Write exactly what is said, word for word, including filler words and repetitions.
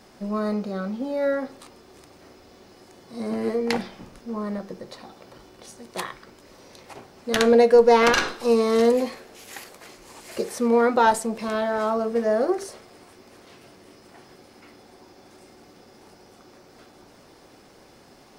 one down here, and one up at the top, just like that. Now I'm going to go back and get some more embossing powder all over those.